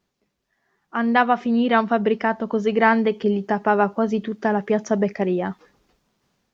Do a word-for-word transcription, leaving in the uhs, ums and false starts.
Andava a finire a un fabbricato così grande che gli tappava quasi tutta la piazza Beccaria.